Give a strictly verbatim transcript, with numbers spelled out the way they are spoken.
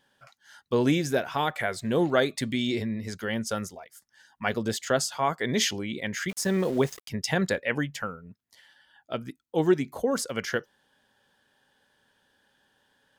believes that Hawk has no right to be in his grandson's life. Michael distrusts Hawk initially and treats him with contempt at every turn. Of the, over the course of a trip,